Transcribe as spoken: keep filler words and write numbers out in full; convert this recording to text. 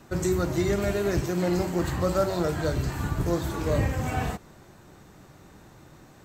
ਗੱਡੀ ਵੱਜੀ ਹੈ ਮੇਰੇ ਵਿੱਚ, ਮੈਨੂੰ ਕੁਝ ਪਤਾ ਨਹੀਂ ਲੱਗਾ ਜੀ ਉਸ ਤੋਂ ਬਾਅਦ।